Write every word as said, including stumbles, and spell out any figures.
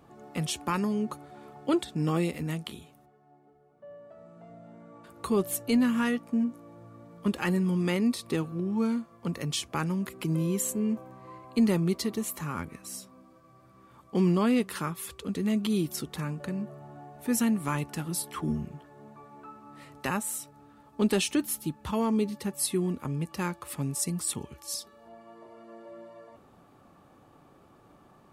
Entspannung und neue Energie. Kurz innehalten und einen Moment der Ruhe und Entspannung genießen in der Mitte des Tages, um neue Kraft und Energie zu tanken für sein weiteres Tun. Das unterstützt die Power-Meditation am Mittag von Sing Souls.